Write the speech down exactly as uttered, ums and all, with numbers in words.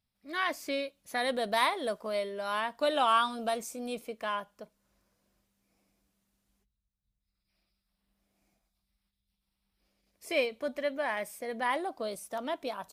Eh sì, sarebbe bello quello, eh. Quello ha un bel significato. Sì, potrebbe essere bello questo, a me piace.